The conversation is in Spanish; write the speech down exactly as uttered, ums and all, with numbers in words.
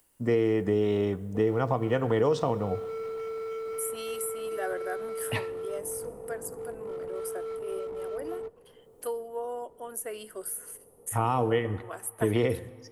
de, de, de una familia numerosa o no? Sí, sí, la verdad mi familia es súper, súper numerosa. Eh, mi abuela tuvo once hijos. Ah, Sí, bueno, qué bastante. bien.